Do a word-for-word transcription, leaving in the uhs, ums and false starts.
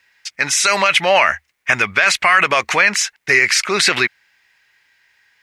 and so much more. And the best part about Quince, they exclusively